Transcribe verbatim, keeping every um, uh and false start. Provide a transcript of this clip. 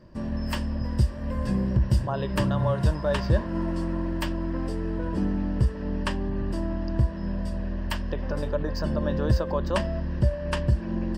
માલિકનું નામ અર્જુનભાઈ છે. ટ્રેક્ટરની કન્ડિશન તમે જોઈ શકો છો.